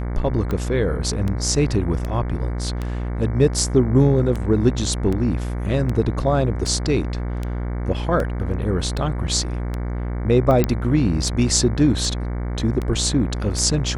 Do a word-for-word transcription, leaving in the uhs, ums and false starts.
public affairs and sated with opulence, amidst the ruin of religious belief and the decline of the state, the heart of an aristocracy may by degrees be seduced to the pursuit of sensual